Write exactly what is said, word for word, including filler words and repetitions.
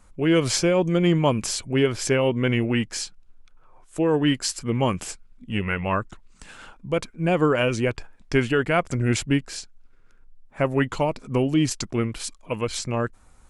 We have sailed many months, we have sailed many weeks. Four weeks to the month, you may mark. But never as yet, 'tis your captain who speaks. Have we caught the least glimpse of a snark?